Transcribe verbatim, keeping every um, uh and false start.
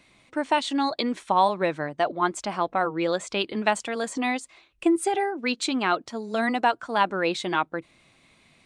Professional in Fall River that wants to help our real estate investor listeners, consider reaching out to learn about collaboration opportunities.